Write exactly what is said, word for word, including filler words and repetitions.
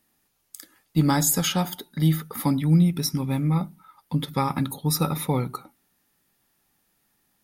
Die Meisterschaft lief von Juni bis November und war ein großer Erfolg.